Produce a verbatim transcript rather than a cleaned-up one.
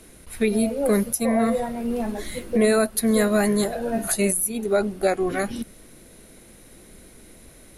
Filipe Coutinho niwe watumye abanya Brazil bagarura.